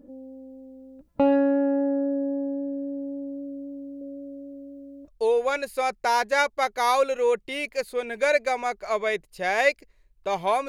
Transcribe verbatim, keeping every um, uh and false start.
oven सँ ताजा पकाओल रोटीक सोन्हगर गमक अबैत छैक तऽ हम